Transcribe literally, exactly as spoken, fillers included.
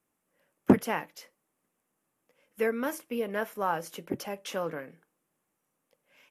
Protect. There must be enough laws to protect children.